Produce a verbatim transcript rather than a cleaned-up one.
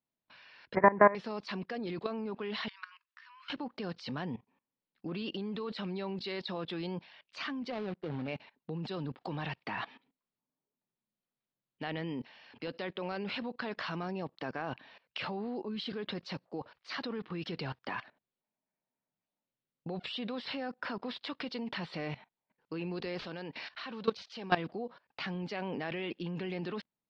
베란다에서 잠깐 일광욕을 할 만큼 회복되었지만 우리 인도 점령지의 저주인 창자열 때문에 몸져 눕고 말았다. 나는 몇 달 동안 회복할 가망이 없다가 겨우 의식을 되찾고 차도를 보이게 되었다. 몹시도 쇠약하고 수척해진 탓에 의무대에서는 하루도 지체 말고 당장 나를 잉글랜드로